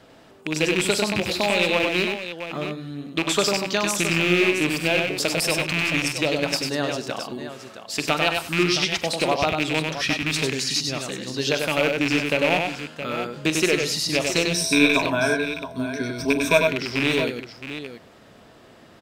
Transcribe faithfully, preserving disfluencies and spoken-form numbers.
Vous avez du soixante pour cent héros-alliés, euh, donc soixante-quinze c'est mieux, et au final, bon, ça concerne tous les sbires et mercenaires, et cetera. C'est un nerf logique, je pense qu'il n'y aura pas besoin de toucher plus la justice universelle. Ils ont déjà fait un up des autres talents, euh, baisser la justice universelle c'est normal, donc euh, pour une fois que je voulais... Euh,